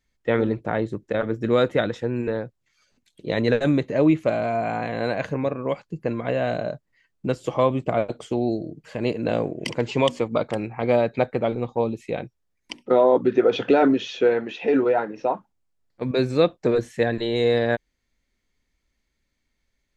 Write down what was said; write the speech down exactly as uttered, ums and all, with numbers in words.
تعمل اللي انت عايزه بتاع. بس دلوقتي علشان آه، يعني لمت قوي، فانا اخر مره رحت كان معايا ناس صحابي اتعاكسوا واتخانقنا، وما كانش مصيف بقى، كان حاجه تنكد علينا خالص يعني. اه، بتبقى شكلها مش مش حلو يعني، صح؟ بالظبط، بس يعني